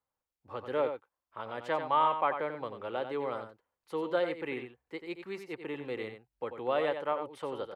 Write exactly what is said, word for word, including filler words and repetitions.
भद्रक हांगाच्या माँ पाटण मंगला देवळांत चवदा एप्रिल ते एकवीस एप्रिल मेरेन पटुआ यात्रा उत्सव जाता.